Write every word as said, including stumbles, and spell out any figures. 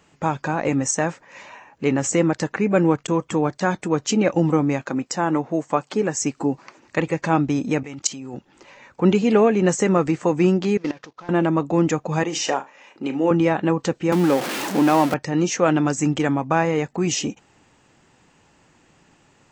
Paka M S F linasema takriban watoto watatu wa chini ya umri wa miaka mitano hufa kila siku katika kambi ya Bentiu. Kundi hilo linasema vifo vingi vinatokana na magonjwa kuharisha, nimonia na utapiamlo unaoambatanishwa na mazingira mabaya ya kuishi.